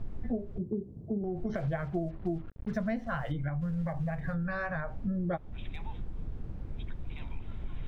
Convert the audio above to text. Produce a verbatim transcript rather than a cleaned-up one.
กูกูกูกูสัญญากูกูกูจะไม่สายอีกแล้วมึงแบบนัดครั้งหน้านะมึงแบบ